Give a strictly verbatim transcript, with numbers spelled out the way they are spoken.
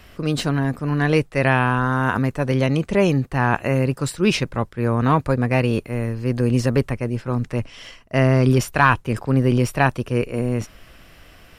Comincia una, con una lettera a metà degli anni trenta, eh, ricostruisce proprio, no? Poi magari eh, vedo Elisabetta che ha di fronte eh, gli estratti, alcuni degli estratti che eh,